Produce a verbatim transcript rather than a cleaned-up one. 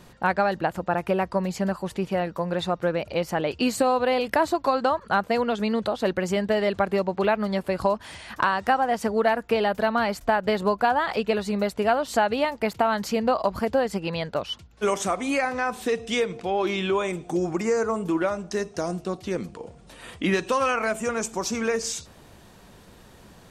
acaba el plazo para que la Comisión de Justicia del Congreso apruebe esa ley. Y sobre el caso Koldo, hace unos minutos el presidente del Partido Popular, Núñez Feijóo, acaba de asegurar que la trama está desbocada y que los investigados sabían que estaban siendo objeto de seguimientos. Lo sabían hace tiempo y lo encubrieron durante tanto tiempo. Y de todas las reacciones posibles,